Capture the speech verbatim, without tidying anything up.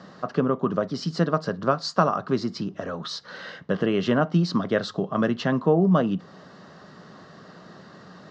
Začátkem roku dva tisíce dvacet dva stala akvizicí Eros. Petr je ženatý s maďarskou Američankou, mají